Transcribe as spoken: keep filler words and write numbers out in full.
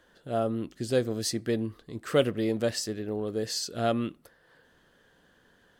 um, because they've obviously been incredibly invested in all of this. Um,